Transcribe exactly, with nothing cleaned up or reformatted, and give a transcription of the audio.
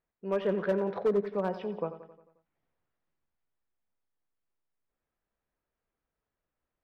Moi, j'aime vraiment trop l'exploration, quoi.